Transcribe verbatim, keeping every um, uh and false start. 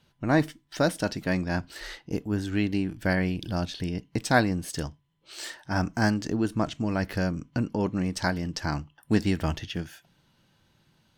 When I f- first started going there, it was really very largely Italian still. Um, and it was much more like a, an ordinary Italian town, with the advantage of